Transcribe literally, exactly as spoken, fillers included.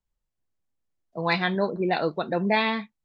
Ở ngoài Hà Nội thì là ở quận Đống Đa.